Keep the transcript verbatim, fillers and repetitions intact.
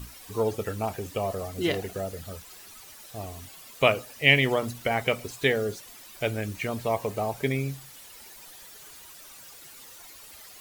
girls that are not his daughter on his yeah. way to grabbing her. Um, but Annie runs back up the stairs and then jumps off a balcony.